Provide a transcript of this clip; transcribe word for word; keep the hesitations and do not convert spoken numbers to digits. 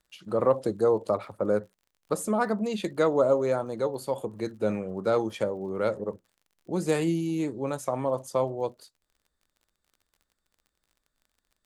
جربت الجو بتاع الحفلات، بس ما عجبنيش الجو قوي، يعني جو صاخب جدا ودوشة ورق وزعيق وناس عمالة تصوت.